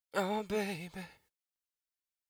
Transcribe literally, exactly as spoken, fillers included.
Oh, baby.